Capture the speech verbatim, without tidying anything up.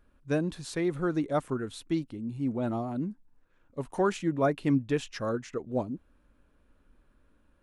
Then, to save her the effort of speaking, he went on, "Of course you'd like him discharged at once."